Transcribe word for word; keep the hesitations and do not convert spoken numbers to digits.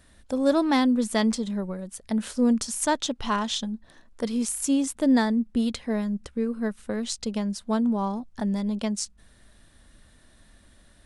The little man resented her words and flew into such a passion that he seized the nun, beat her, and threw her first against one wall and then against